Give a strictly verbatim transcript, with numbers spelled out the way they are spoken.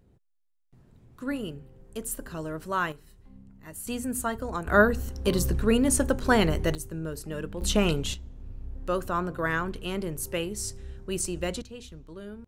Green, it's the color of life. As season cycle on Earth, it is the greenness of the planet that is the most notable change. Both on the ground and in space, we see vegetation bloom